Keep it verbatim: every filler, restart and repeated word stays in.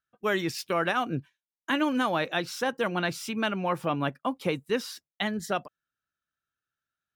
where you start out. And I don't know. I, I sat there and when I see Metamorpho, I'm like, okay, this ends up